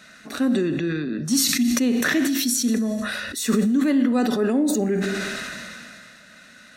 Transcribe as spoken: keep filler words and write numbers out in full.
en train de, de discuter très difficilement sur une nouvelle loi de relance dont le